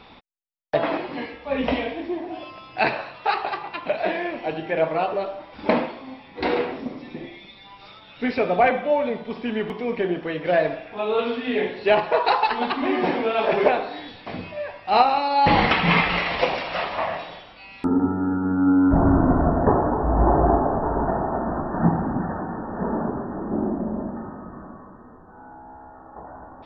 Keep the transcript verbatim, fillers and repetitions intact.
А теперь обратно. Слышь, давай в боулинг пустыми бутылками поиграем. Подожди. Сейчас. А.